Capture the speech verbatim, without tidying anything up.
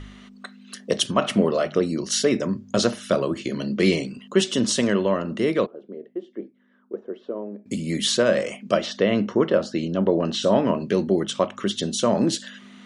it's much more likely you'll see them as a fellow human being. Christian singer Lauren Daigle has made history with her song You Say by staying put as the number one song on Billboard's Hot Christian Songs